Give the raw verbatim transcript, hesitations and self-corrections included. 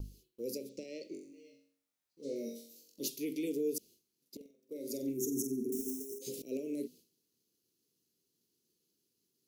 हो सकता है स्ट्रिक्टली रूल्स आपको एग्जामिनेशन सेंटर अलाउ ना